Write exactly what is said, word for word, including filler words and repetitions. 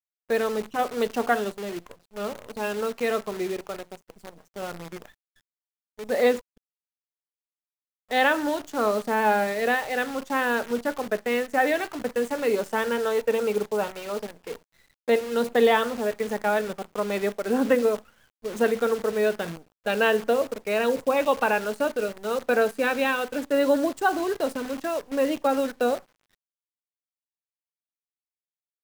pero me, cho- me chocan los médicos, ¿no? O sea, no quiero convivir con estas personas toda mi vida. Es, era mucho, o sea, era, era mucha, mucha competencia. Había una competencia medio sana, ¿no? Yo tenía mi grupo de amigos en el que nos peleábamos a ver quién sacaba el mejor promedio, por eso tengo, salí con un promedio tan, tan alto, porque era un juego para nosotros, ¿no? Pero sí había otros, te digo, mucho adulto, o sea, mucho médico adulto.